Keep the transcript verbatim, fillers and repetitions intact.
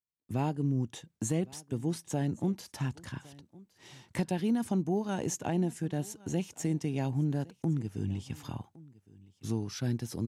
Wagemut, Selbstbewusstsein und Tatkraft. Katharina von Bora ist eine für das sechzehnte Jahrhundert ungewöhnliche Frau. So scheint es uns